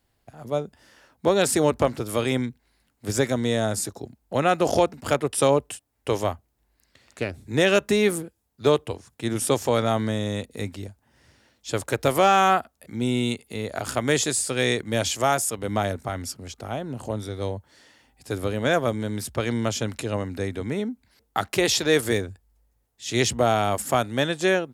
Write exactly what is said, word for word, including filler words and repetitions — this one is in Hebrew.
אבל בואו נשים עוד פעם את הדברים, וזה גם יהיה הסיכום. עונה דוחות מבחינת הוצאות טובה. כן. נרטיב לא טוב, כאילו סוף העולם אה, הגיע. עכשיו, כתבה מה-חמש עשרה, מה-שבעה עשר במאי אלפיים עשרים ושתיים, נכון, זה לא את הדברים האלה, אבל המספרים ממה שאני מכיר הם די דומים. הקש לבל שיש בפאנד מנג'ר,